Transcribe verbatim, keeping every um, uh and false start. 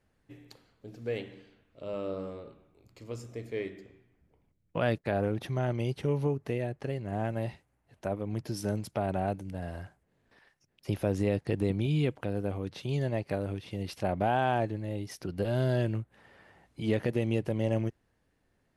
Muito bem. Ah, o que você tem feito? Ué, cara, ultimamente eu voltei a treinar, né? Eu tava muitos anos parado na... sem fazer academia por causa da rotina, né? Aquela rotina de trabalho, né? Estudando. E a academia também era muito.